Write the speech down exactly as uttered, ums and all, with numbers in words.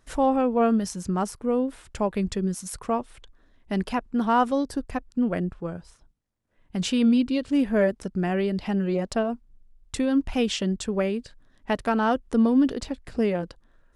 For her were Missus Musgrove talking to Missus Croft, and Captain Harville to Captain Wentworth, and she immediately heard that Mary and Henrietta, too impatient to wait, had gone out the moment it had cleared,